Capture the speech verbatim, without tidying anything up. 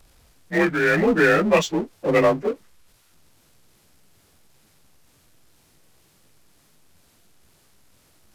Muy bien, muy bien. Vas tú. Adelante.